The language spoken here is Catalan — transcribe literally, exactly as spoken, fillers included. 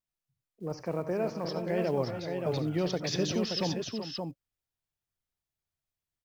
Les carreteres no són gaire bones. Els millors accessos són